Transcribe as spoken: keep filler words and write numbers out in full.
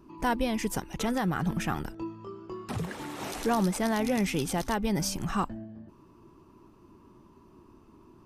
大便是怎么粘在马桶上的。让我们先来认识一下大便的型号。